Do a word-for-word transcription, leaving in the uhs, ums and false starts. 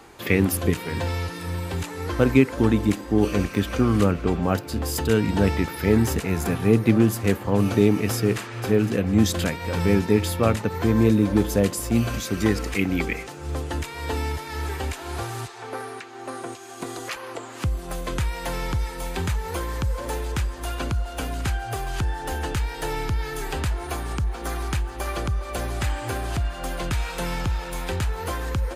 fans they felt. Forget Cody Gakpo and Cristiano Ronaldo. Manchester United fans as the Red Devils have found them as a, a new striker. Well, that's what the Premier League website seemed to suggest anyway.